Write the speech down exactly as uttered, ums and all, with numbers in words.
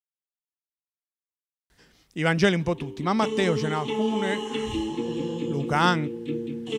I Vangeli un po' tutti, ma Matteo ce n'ha alcune, Luca anche.